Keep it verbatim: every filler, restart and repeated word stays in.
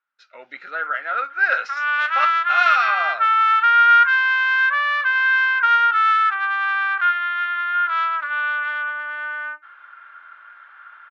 Oh, because I ran out of this! Ha ha!